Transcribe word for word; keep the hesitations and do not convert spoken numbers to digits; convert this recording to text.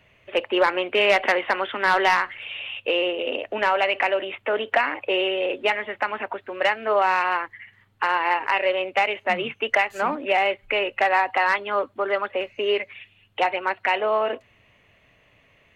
Efectivamente, atravesamos una ola eh, una ola de calor histórica. Eh, ya nos estamos acostumbrando a, a, a reventar estadísticas, ¿no? Sí. Ya es que cada, cada año volvemos a decir que hace más calor.